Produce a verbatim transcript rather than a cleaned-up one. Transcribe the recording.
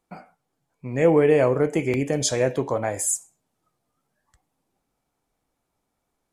Neu ere aurretik egiten saiatuko naiz.